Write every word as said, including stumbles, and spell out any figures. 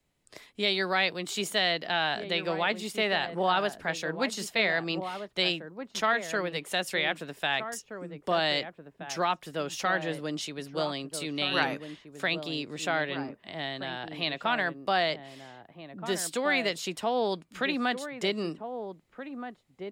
Yeah, you're right. When she said, uh, yeah, they go, right. why'd when you say that? Said, well, uh, I was pressured, go, which is fair. I mean, well, I they charged fair. her with accessory after the fact, but after the fact, dropped those charges when she was willing to name right. Frankie Richard and, right. and uh, Hannah Connor. But and, uh, Hannah Connor, the story that she told pretty much didn't pretty much did